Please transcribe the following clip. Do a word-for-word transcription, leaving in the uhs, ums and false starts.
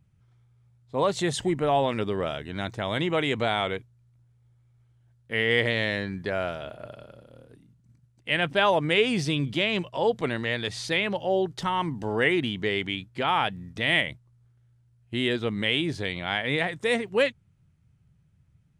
So let's just sweep it all under the rug and not tell anybody about it. And uh, N F L amazing game opener, man. The same old Tom Brady, baby. God dang. He is amazing. I, they went